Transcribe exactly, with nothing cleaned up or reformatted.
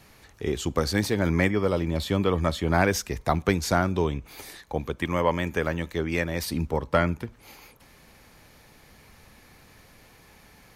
Eh, su presencia en el medio de la alineación de los nacionales que están pensando en competir nuevamente el año que viene es importante.